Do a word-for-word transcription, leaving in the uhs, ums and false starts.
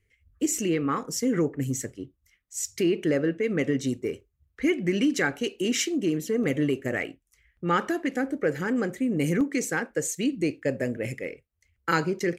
इसलिए माँ उसे रोक नहीं सकी। स्टेट लेवल पे मेडल जीते, फिर दिल्ली जाके एशियन गेम्स में मेडल लेकर आई। माता पिता तो प्रधानमंत्री नेहरू के साथ तस्वीर देखकर दंग रह गए। आगे चल